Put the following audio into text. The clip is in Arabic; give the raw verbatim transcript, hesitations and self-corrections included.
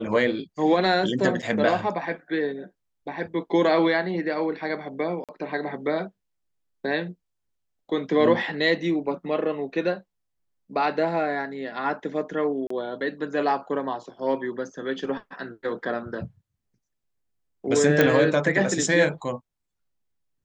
الهوايه اللي هو انا يا اللي انت اسطى بتحبها؟ الصراحه بحب بحب الكوره قوي، يعني هي دي اول حاجه بحبها واكتر حاجه بحبها، فاهم. كنت مم. بروح نادي وبتمرن وكده. بعدها يعني قعدت فتره وبقيت بنزل العب كوره مع صحابي وبس، ما بقتش اروح انديه والكلام ده. بس انت الهوايه بتاعتك واتجهت الاساسيه للجيم. الكوره.